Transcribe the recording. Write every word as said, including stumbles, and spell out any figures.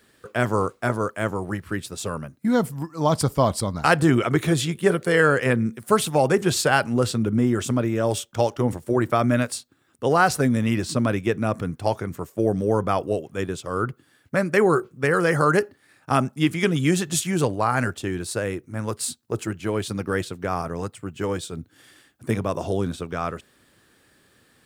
ever, ever, ever re-preach the sermon. You have lots of thoughts on that. I do, because you get up there and first of all, they just sat and listened to me or somebody else talk to them for forty-five minutes. The last thing they need is somebody getting up and talking for four more about what they just heard. Man, they were there. They heard it. Um, if you're going to use it, just use a line or two to say, man, let's, let's rejoice in the grace of God, or let's rejoice and think about the holiness of God. Or